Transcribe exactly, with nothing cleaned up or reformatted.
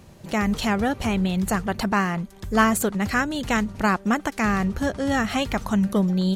การ Carer Payment จากรัฐบาลล่าสุดนะคะมีการปรับมาตรการเพื่อเอื้อให้กับคนกลุ่มนี้